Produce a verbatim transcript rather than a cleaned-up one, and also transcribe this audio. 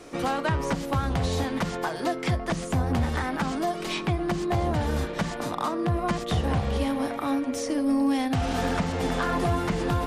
Programs to function. I look at the sun and I look in the mirror. I'm on the right track, yeah, we're on to a winner. I don't know